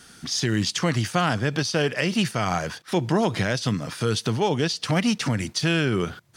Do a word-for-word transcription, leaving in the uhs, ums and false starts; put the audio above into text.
Series twenty-five, Episode eighty-five, for broadcast on the first of August twenty twenty-two.